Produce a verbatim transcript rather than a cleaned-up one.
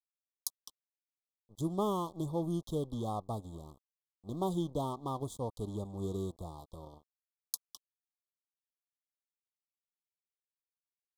Jumaa nĩho wikendi yambagia. Nĩ mahinda ma gũcokeria mwĩrĩ ngatho.